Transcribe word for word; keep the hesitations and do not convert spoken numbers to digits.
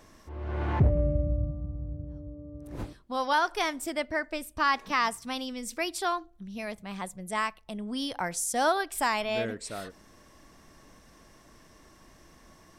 Well, welcome to the Purpose Podcast. My name is Rachel. I'm here with my husband, Zach, and we are so excited. Very excited.